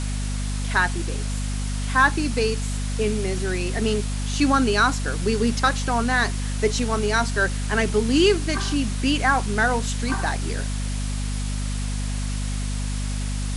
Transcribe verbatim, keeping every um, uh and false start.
Kathy Bates. Kathy Bates in Misery. I mean, she won the Oscar. We we touched on that, that she won the Oscar, and I believe that she beat out Meryl Streep that year.